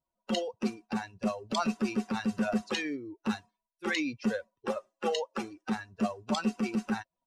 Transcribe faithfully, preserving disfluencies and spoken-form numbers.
four E and a one E and a two and three triplet, four E and a one E and